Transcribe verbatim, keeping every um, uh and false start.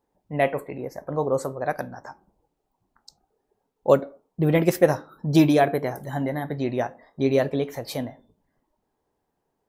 Net of TDS है, अपन को gross up वगैरह करना था। और डिविडेंड किस पे था, जीडीआर पे था, ध्यान देना यहाँ पे जीडीआर, जीडीआर के लिए एक सेक्शन है।